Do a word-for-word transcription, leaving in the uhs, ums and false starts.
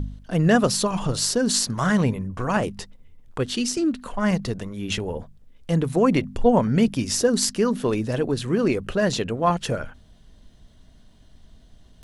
I never saw her so smiling and bright, but she seemed quieter than usual, and avoided poor Mickey so skillfully that it was really a pleasure to watch her.